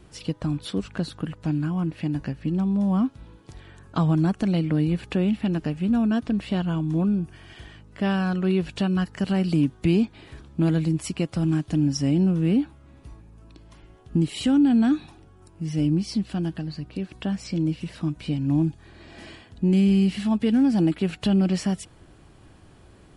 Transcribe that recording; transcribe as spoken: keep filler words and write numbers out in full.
tsika tantsoroka skolompanao any fianakaviana moa ao anatin'ilay lohahevitra hoe ny fianakaviana ao anatin'ny fiarahamonina ka lohahevitra anankiray lehibe no alaliantsika tao anatin'izay no hoe ny fionana izay misy ny fanakalazan-kevitra sy ny fifampianoana ny fifampianoana zanak'evitra no resatsika